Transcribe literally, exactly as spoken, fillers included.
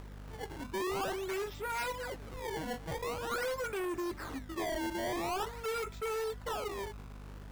Undertaker!